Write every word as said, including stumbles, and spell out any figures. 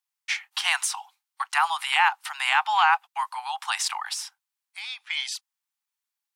cancel, or download the app from the Apple App or Google Play stores. A P